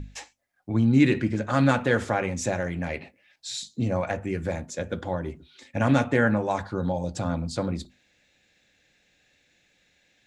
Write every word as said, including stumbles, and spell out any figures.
We need it because I'm not there Friday and Saturday night, you know, at the event, at the party. And I'm not there in the locker room all the time when somebody's